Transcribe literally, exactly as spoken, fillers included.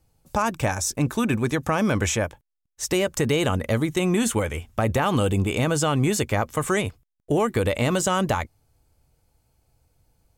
Podcasts included with your Prime membership. Stay up to date on everything newsworthy by downloading the Amazon Music app for free or go to amazon dot com.